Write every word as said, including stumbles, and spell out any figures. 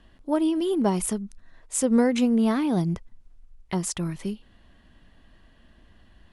What do you mean by sub submerging the island? Asked Dorothy.